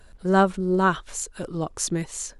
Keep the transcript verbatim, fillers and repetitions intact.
Love laughs at locksmiths.